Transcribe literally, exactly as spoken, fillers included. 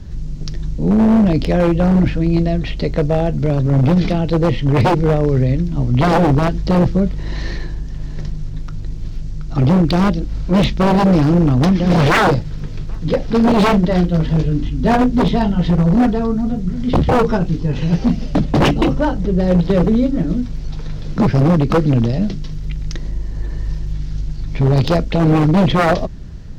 Oh, and I carried on swinging that stick about, brother, and jumped out of this grave I was in. I was down with that telefoot. I jumped out and whispered in my hand, and I went down here. Get the wee hand down, I said, and down the sand, I said, I went down on a bloody stroke at it, I said. I got to that devil, you know. Of course, I know they couldn't have done. So I kept on running, so